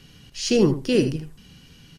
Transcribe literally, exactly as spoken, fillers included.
Kinkig.